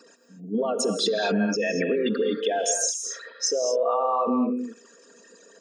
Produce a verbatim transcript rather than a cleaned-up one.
lots of gems and really great guests. So um,